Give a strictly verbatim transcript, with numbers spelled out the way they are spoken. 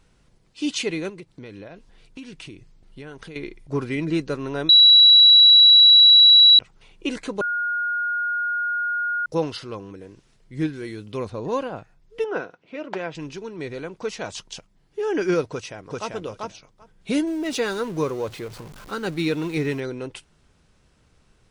Hiç yerigem gitmeliler. İlki, yani Gurdin liderinin ilki bu goňşularyň bilen yüz ve yüz dursa bora, diňe her beşinji gün meselem köçe çykjak. Yani öl köçäm, kapyda oturjak. Hemme jaňam görüp oturýarsyň. Ana biriniň ereneginden